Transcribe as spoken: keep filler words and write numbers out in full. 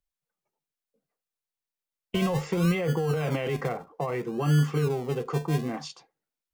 Un o ffilmiau gorau America oedd One Flew Over the Cuckoo's Nest.